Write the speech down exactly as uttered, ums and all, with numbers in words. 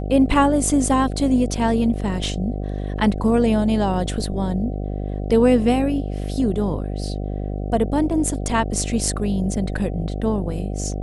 In palaces after the Italian fashion, and Corleone Lodge was one, there were very few doors, but abundance of tapestry screens and curtained doorways.